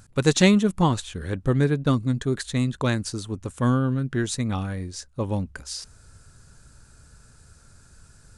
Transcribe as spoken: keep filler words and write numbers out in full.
But the change of posture had permitted Duncan to exchange glances with the firm and piercing eyes of Uncas.